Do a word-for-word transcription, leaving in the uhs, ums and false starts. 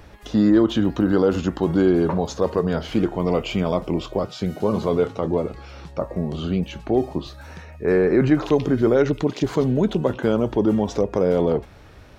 que eu tive o privilégio de poder mostrar para minha filha quando ela tinha lá pelos quatro, cinco anos, ela deve estar agora tá com uns vinte e poucos. É, eu digo que foi um privilégio porque foi muito bacana poder mostrar para ela